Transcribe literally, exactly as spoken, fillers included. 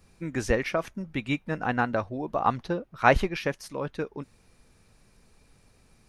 In Gesellschaften begegnen einander hohe Beamte, reiche Geschäftsleute und